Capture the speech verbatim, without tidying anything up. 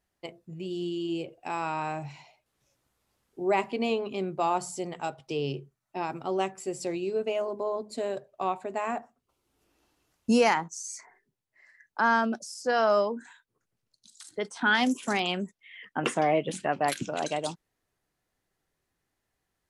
the uh, Reckoning in Boston update. Um, Alexis, are you available to offer that? Yes. Um, so the time frame, I'm sorry, I just got back, so like I don't.